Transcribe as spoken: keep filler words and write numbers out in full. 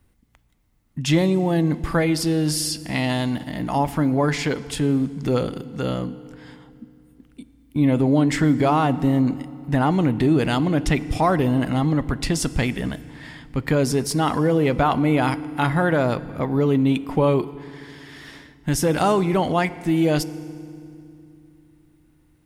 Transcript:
genuine praises and, and offering worship to the the you know the one true God, then then I'm going to do it. I'm going to take part in it, and I'm going to participate in it, because it's not really about me. I, I heard a, a really neat quote that said, "Oh, you don't like the uh,